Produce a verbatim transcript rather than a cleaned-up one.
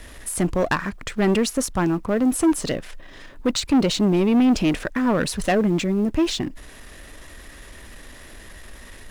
Simple act renders the spinal cord insensitive, which condition may be maintained for hours without injuring the patient.